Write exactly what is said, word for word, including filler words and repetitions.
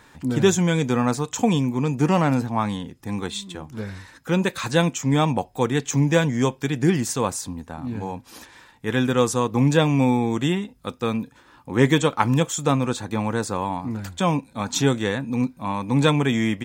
네. 기대 수명이 늘어나서 총 인구는 늘어나는 상황이 된 것이죠. 네. 그런데 가장 중요한 먹거리에 중대한 위협들이 늘 있어 왔습니다. 예. 뭐 예를 들어서 농작물이 어떤 외교적 압력 수단으로 작용을 해서 네. 특정 지역에 농, 어, 농작물의 유입이